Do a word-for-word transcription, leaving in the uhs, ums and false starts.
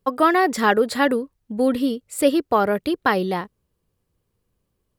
ଅଗଣା ଝାଡ଼ୁ ଝାଡ଼ୁ ବୁଢ଼ୀ ସେହି ପରଟି ପାଇଲା ।